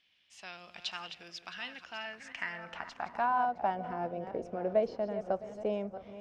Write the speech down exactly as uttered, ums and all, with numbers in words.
So a child who's behind the class can catch back up and have increased motivation and self-esteem.